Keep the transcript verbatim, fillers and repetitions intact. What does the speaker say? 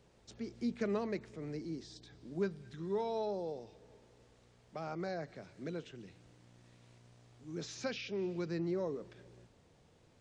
Be economic from the East, withdrawal by America militarily, recession within Europe,